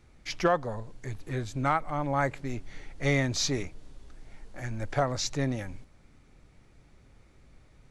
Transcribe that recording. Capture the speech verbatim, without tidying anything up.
struggle. It is not unlike the A N C and the Palestinian